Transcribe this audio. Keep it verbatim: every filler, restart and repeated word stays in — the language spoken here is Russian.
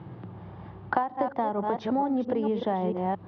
Карта Таро, почему он не приезжает?